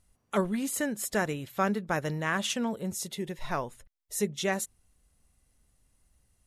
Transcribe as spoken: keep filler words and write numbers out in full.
A recent study funded by the National Institute of Health suggests